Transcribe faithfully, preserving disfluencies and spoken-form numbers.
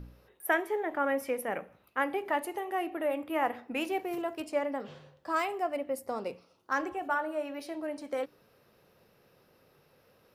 సంచలన కామెంట్స్ చేశారు. అంటే ఖచ్చితంగా ఇప్పుడు ఎన్టీఆర్ బీజేపీలోకి చేరడం ఖాయంగా వినిపిస్తోంది. అందుకే బాలయ్య ఈ విషయం గురించి తెలి